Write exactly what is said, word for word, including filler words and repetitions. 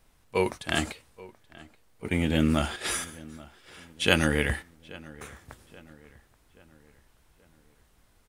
boat tank. Boat tank. Putting it in the, in the generator. Generator.